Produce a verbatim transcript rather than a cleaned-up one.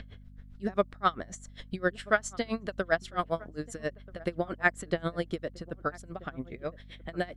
You have a promise. You are trusting that the restaurant won't lose it, that they won't accidentally give it to the person behind you, and that